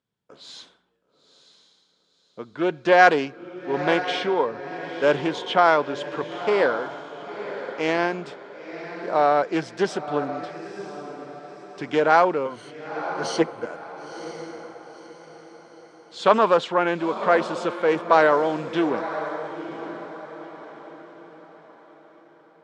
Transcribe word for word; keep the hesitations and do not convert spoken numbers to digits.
A good daddy will make sure that his child is prepared and uh, is disciplined to get out of the sickbed. Some of us run into a crisis of faith by our own doing.